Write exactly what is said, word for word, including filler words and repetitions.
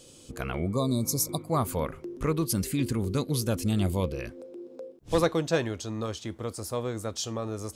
Kanał Goniec z Aquaphor, producent filtrów do uzdatniania wody. Po zakończeniu czynności procesowych zatrzymany został